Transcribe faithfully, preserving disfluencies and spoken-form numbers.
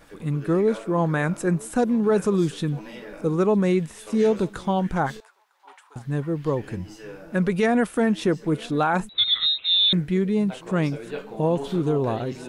In girlish romance and sudden resolution, the little maid sealed a compact which was never broken, and began a friendship which lasted in beauty and strength all through their lives.